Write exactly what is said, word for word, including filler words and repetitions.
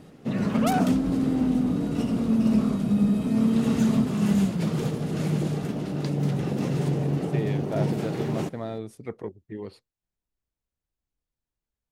Sí, o sea, eso ya son más temas reproductivos.